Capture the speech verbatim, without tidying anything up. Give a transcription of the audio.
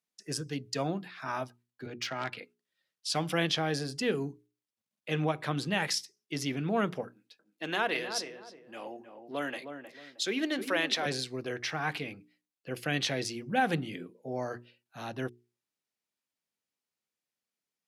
is that they don't have good tracking. Some franchises do, and what comes next is even more important, and that is, and that is no, no learning. learning. So even in so franchises even where they're tracking their franchisee revenue or uh, their